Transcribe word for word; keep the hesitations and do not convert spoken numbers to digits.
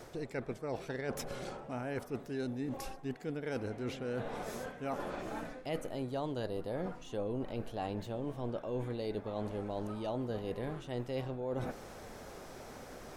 Ik heb het wel gered, maar hij heeft het uh, niet, niet kunnen redden. Dus uh, ja. Ed en Jan de Ridder, zoon en kleinzoon van de overleden brandweerman Jan de Ridder, zijn tegenwoordig